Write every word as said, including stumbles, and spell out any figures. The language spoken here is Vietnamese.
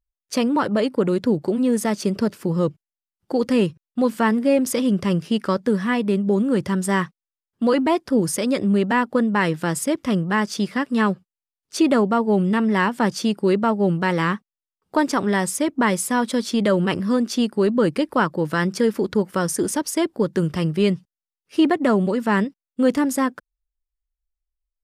tránh mọi bẫy của đối thủ cũng như ra chiến thuật phù hợp. Cụ thể, một ván game sẽ hình thành khi có từ hai đến bốn người tham gia. Mỗi bet thủ sẽ nhận mười ba quân bài và xếp thành ba chi khác nhau. Chi đầu bao gồm năm lá và chi cuối bao gồm ba lá. Quan trọng là xếp bài sao cho chi đầu mạnh hơn chi cuối bởi kết quả của ván chơi phụ thuộc vào sự sắp xếp của từng thành viên. Khi bắt đầu mỗi ván, người tham gia